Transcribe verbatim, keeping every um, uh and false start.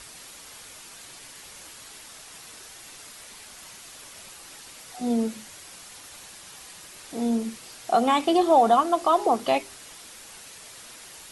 Ừ. Ừ. Ở ngay cái cái hồ đó nó có một cái